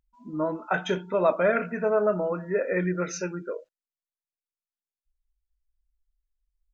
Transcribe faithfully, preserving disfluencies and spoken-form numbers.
Non accettò la perdita della moglie e li perseguitò.